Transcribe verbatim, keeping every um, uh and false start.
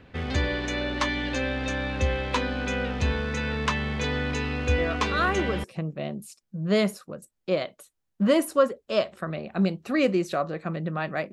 I was convinced this was it. This was it for me. I mean, three of these jobs are coming to mind right